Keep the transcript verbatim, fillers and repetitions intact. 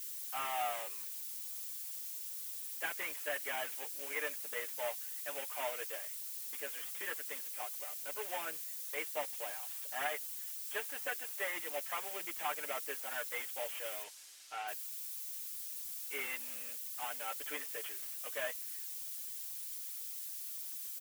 Um, that being said, guys, we'll, we'll get into some baseball, and we'll call it a day, because there's two different things to talk about. Number one, baseball playoffs, all right? Just to set the stage, and we'll probably be talking about this on our baseball show uh, in on uh, Between the Stitches, okay?